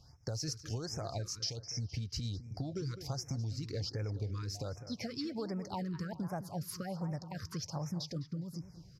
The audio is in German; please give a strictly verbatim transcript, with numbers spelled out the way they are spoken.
Das ist größer als ChatGPT. Google hat fast die Musikerstellung gemeistert. Die K I wurde mit einem Datensatz aus zweihundertachtzigtausend Stunden Musik